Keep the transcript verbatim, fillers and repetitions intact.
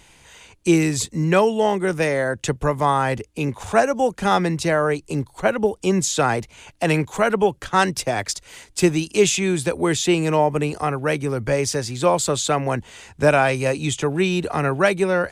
is no longer there to provide incredible commentary, incredible insight, and incredible context to the issues that we're seeing in Albany on a regular basis. He's also someone that I uh, used to read on a regular